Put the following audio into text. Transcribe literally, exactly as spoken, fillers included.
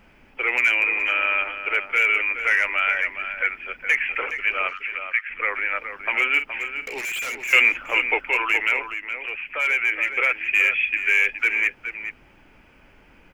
rimane un uh, rapper, entrega ma existență extraordinar, extraordinar. Am văzut un șampion al poporului meu, o stare de vibrație și de demnitate.